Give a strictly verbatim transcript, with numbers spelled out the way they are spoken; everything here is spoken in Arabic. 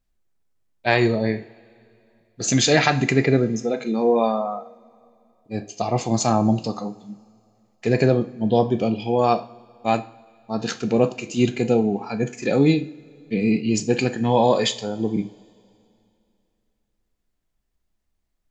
ايوه ايوه. بس مش اي حد كده كده بالنسبه لك اللي هو تتعرفوا مثلا على مامتك او كده كده الموضوع بيبقى اللي هو بعد بعد اختبارات كتير كده وحاجات كتير قوي يثبت لك ان هو اه قشطه يلا بينا.